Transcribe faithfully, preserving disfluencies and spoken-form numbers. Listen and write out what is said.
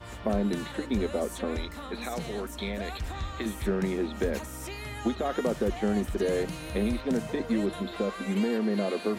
find intriguing about Tony is how organic his journey has been. We talk about that journey today, and he's going to fit you with some stuff that you may or may not have heard